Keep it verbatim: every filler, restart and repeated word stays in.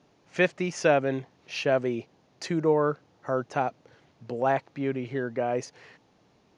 fifty-seven Chevy two-door hardtop black beauty here, guys.